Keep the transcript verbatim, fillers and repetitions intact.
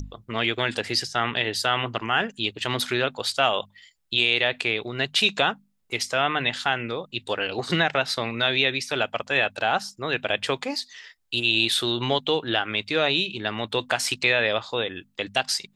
¿no? Yo con el taxista estábamos, estábamos normal y escuchamos ruido al costado. Y era que una chica estaba manejando y por alguna razón no había visto la parte de atrás, ¿no? Del parachoques y su moto la metió ahí y la moto casi queda debajo del, del taxi.